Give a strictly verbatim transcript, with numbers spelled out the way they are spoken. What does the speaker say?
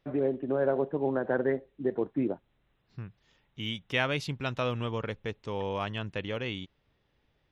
el día veintinueve de agosto con una tarde deportiva. ¿Y qué habéis implantado nuevo respecto a años anteriores? Y